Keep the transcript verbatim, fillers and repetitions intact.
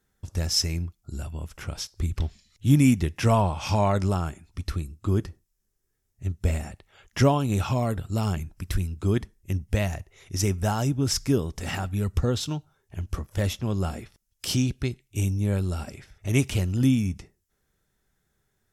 that same level of trust, people. You need to draw a hard line between good and bad. Drawing a hard line between good and bad is a valuable skill to have in your personal and professional life. Keep it in your life, and it can lead